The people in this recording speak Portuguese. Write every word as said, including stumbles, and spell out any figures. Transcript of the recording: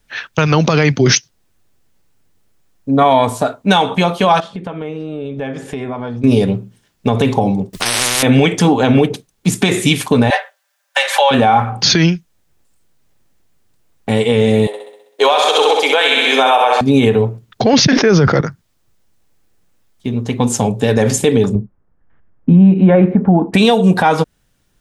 pra não pagar imposto. Nossa. Não, pior que eu acho que também deve ser lavar dinheiro. Não tem como. É muito, é muito específico, né? Se for olhar. Sim. É, é... Eu acho que eu tô contigo aí, na lavagem de dinheiro. Com certeza, cara. Que não tem condição. Deve ser mesmo. E, e aí, tipo, tem algum caso